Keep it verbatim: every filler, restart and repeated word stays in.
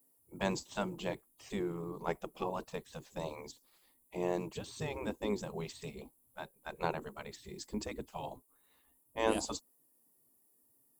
been subject to like the politics of things, and just seeing the things that we see that, that not everybody sees can take a toll. And yeah. so